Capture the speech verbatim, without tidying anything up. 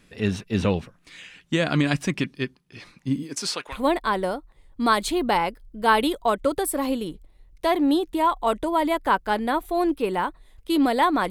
is is over. Yeah, I mean, I think it it it's just like आठवण आलं, माझी bag गाडी ऑटोतच राहिली, तर मी त्या ऑटोवाल्या काकांना फोन केला की मला